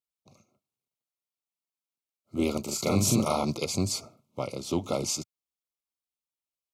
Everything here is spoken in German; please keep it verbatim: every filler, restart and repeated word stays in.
Während des ganzen Abendessens war er so geistesgegenwärtig,